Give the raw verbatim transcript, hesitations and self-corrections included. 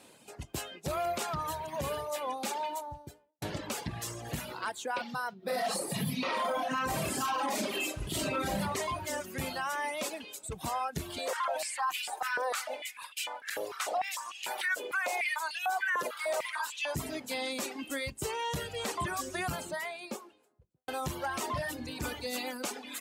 I try my best to keep her appetite. She's coming every night, so hard to keep her satisfied. Oh, kept playing love like it was just a game, pretending to feel the same. Turn around and leave again.